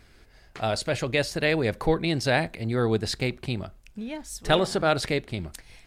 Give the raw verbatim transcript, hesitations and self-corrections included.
Uh, special guests today, we have Courtney and Zach, and you are with Escape Kemah. Yes. Tell us about Escape Kemah.